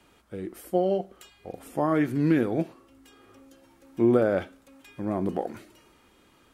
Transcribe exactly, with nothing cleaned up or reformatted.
a four or five mil layer around the bottom.